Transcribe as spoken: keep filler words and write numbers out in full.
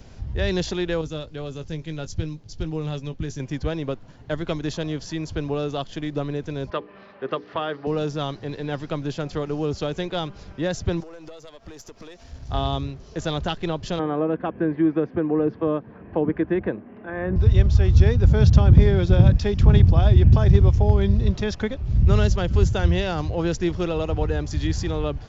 Yeah, initially there was a there was a thinking that spin spin bowling has no place in T twenty, but every competition you've seen spin bowlers actually dominating the top the top five bowlers um, in in every competition throughout the world. So I think um yes, spin bowling does have a place to play. Um, it's an attacking option, and a lot of captains use the spin bowlers for for wicket taking. And the M C G, the first time here as a T twenty player. You played here before in in Test cricket? No, no, it's my first time here. Um, obviously, you've heard a lot about the M C G, seen a lot of